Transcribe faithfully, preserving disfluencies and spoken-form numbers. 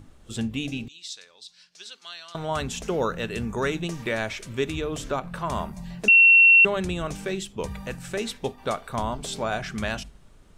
and D V D sales, visit my online store at engraving dash videos dot com and join me on Facebook at facebook dot com slash master